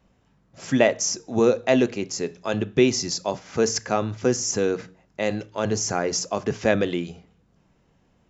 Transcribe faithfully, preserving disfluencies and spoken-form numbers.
Flats were allocated on the basis of first come first served and on the size of the family